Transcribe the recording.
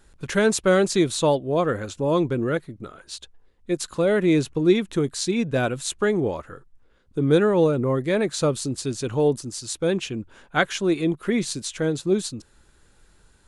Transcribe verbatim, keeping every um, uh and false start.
The transparency of salt water has long been recognized. Its clarity is believed to exceed that of spring water. The mineral and organic substances it holds in suspension actually increase its translucency.